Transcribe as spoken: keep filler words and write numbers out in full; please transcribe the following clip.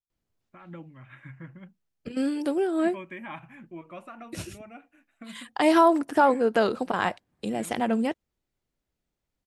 Xã Đông à? Ừ, đúng rồi. Ồ thế hả? Ủa có xã Đông Nhất luôn á? Ê không, không, từ từ, không phải. Ý là Thế xã nào đông nhất.